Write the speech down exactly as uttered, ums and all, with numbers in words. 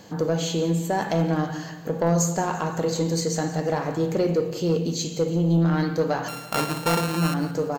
Padova Scienza è una proposta a trecentosessanta gradi e credo che i cittadini di Mantova, al di fuori di Mantova,